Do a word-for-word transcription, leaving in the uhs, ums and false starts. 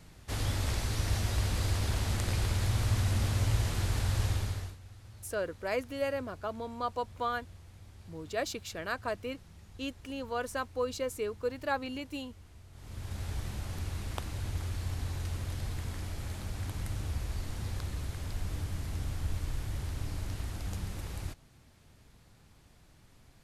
Surprise दिलें रे म्हाका मम्मा पप्पान. म्हज्या शिक्षणाखातीर इतलीं वर्सां पयशे सेव्ह करीत राविल्लीं तीं.